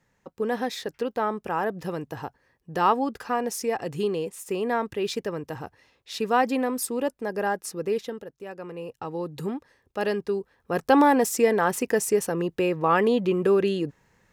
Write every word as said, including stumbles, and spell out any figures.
पुनः शत्रुतां प्रारब्धवन्तः, दावूद् खानस्य अधीने सेनां प्रेषितवन्तः, शिवाजिनं सूरत् नगरात् स्वदेशं प्रत्यागमने अवोद्धुम्, परन्तु वर्तमानस्य नासिकस्य समीपे वाणी डिण्डोरी युद्धे